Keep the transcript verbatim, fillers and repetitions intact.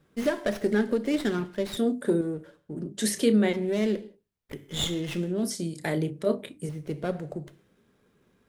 bizarre parce que d'un côté, j'ai l'impression que tout ce qui est manuel, je, je me demande si à l'époque, ils n'étaient pas beaucoup.